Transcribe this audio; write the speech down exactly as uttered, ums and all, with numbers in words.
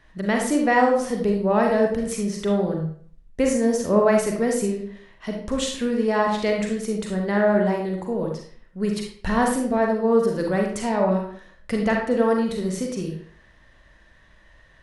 The massive valves had been wide open since dawn. Business, always aggressive, had pushed through the arched entrance into a narrow lane and court, which, passing by the walls of the great tower, conducted on into the city.